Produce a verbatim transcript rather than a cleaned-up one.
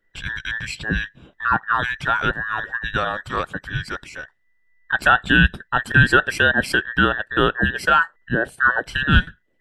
gaming industry now later everyone when we got on to it for today's episode. That's that, Jake. On today's episode, we're sitting down at the other side. Yes, I'm a T V.